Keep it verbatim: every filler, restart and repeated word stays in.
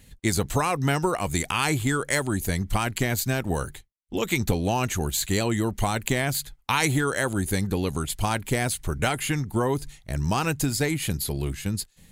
is a proud member of the I Hear Everything Podcast Network. Looking to launch or scale your podcast? I Hear Everything delivers podcast production, growth, and monetization solutions